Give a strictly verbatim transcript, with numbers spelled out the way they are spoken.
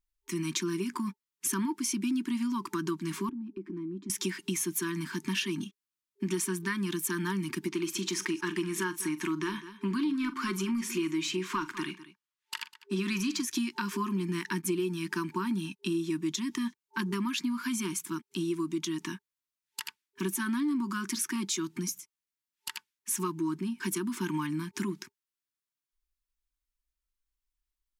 человеку само по себе не привело к подобной форме экономических и социальных отношений. Для создания рациональной капиталистической организации труда были необходимы следующие факторы. Юридически оформленное отделение компании и ее бюджета от домашнего хозяйства и его бюджета. Рациональная бухгалтерская отчетность. Свободный, хотя бы формально, труд.